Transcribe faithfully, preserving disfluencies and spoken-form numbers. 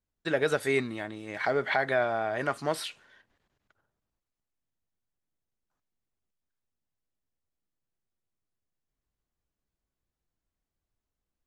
الاجازه فين يعني؟ حابب حاجه هنا في مصر؟